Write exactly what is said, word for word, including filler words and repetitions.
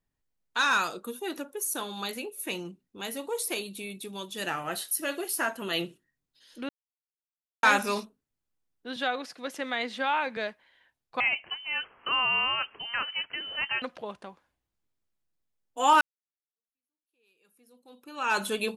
Ah, eu foi outra opção, mas enfim. Mas eu gostei de, de modo geral. Acho que você vai gostar também. Mas Ável. dos jogos que você mais joga, qual é no Portal? Ó, eu fiz um compilado, joguei